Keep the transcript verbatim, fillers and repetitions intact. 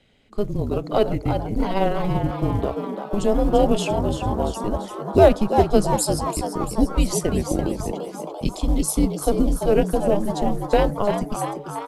kadın olarak adlediğinde herhangi bir konuda hocanın daha başarılı olmasıyla bu erkekleri hazımsızlık ettiğini bir sebebi. İkincisi, kadın para kazanacak. Ben artık